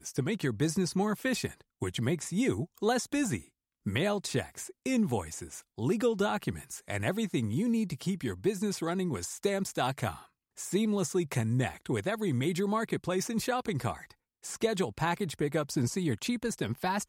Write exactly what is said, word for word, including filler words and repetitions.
to make your business more efficient, which makes you less busy. Mail checks, invoices, legal documents, and everything you need to keep your business running with Stamps dot com. Seamlessly connect with every major marketplace and shopping cart. Schedule package pickups and see your cheapest and fastest